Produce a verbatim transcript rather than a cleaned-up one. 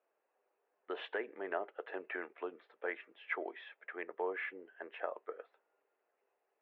The state may not attempt to influence the patient's choice between abortion and childbirth.